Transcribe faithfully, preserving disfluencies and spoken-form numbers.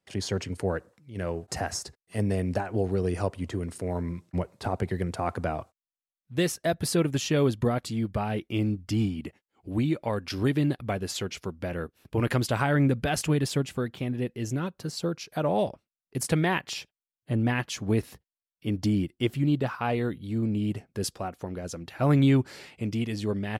actually searching for it, you know, test. And then that will really help you to inform what topic you're going to talk about. This episode of the show is brought to you by Indeed. We are driven by the search for better. But when it comes to hiring, the best way to search for a candidate is not to search at all. It's to match and match with Indeed. If you need to hire, you need this platform, guys. I'm telling you, Indeed is your match